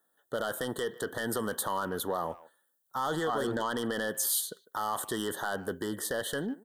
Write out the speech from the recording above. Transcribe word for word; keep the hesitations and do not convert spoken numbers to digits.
but I think it depends on the time as well. Arguably, ninety minutes after you've had the big session